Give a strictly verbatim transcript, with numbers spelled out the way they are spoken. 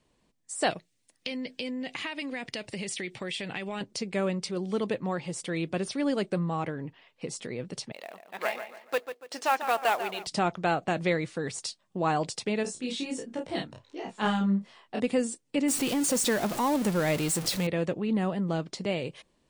So in in having wrapped up the history portion, I want to go into a little bit more history, but it's really like the modern history of the tomato. Okay. Right. But, but, but to talk about that, we need to talk about that very first wild tomato species, the pimp. Yes. Um, because it is the ancestor of all of the varieties of tomato that we know and love today.